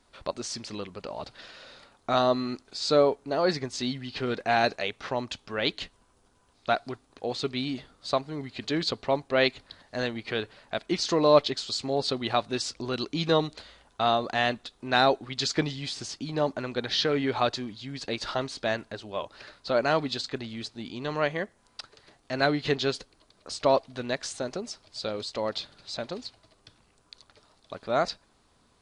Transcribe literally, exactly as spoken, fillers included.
but this seems a little bit odd. Um, so now, as you can see, we could add a prompt break. That would also be something we could do. So prompt break, and then we could have extra large, extra small. So we have this little enum, um, and now we're just going to use this enum, and I'm going to show you how to use a time span as well. So now we're just going to use the enum right here, and now we can just start the next sentence. So start sentence like that.